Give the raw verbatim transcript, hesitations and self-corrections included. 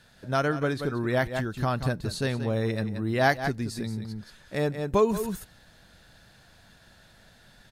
Not everybody's going to react to your content the same way and react to these things. And both